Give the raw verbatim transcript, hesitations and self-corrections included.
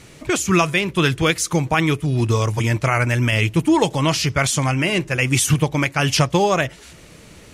Proprio sull'avvento del tuo ex compagno Tudor voglio entrare nel merito. Tu lo conosci personalmente, l'hai vissuto come calciatore.